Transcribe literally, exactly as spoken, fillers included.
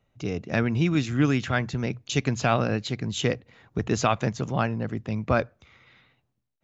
did. I mean, he was really trying to make chicken salad out of chicken shit with this offensive line and everything. But